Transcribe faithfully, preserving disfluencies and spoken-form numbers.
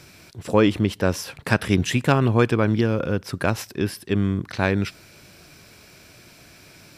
freue ich mich, dass Katrin Schikan heute bei mir äh, zu Gast ist im kleinen